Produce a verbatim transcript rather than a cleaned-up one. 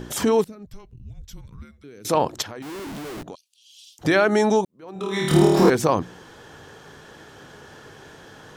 수요산탑 온천랜드에서 자유이용권, 대한민국 면도기 도로코에서